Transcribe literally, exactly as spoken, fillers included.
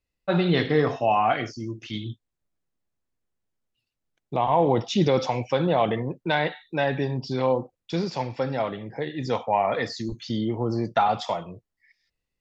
那边也可以滑 S U P。然后我记得从粉鸟林那那一边之后，就是从粉鸟林可以一直滑 S U P 或者是搭船，